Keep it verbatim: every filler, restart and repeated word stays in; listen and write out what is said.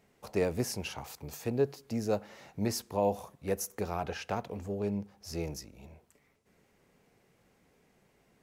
der Wissenschaften. Findet dieser Missbrauch jetzt gerade statt und worin sehen Sie ihn?